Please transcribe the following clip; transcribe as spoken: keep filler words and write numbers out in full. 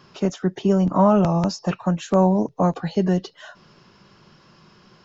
advocates repealing all laws that control or prohibit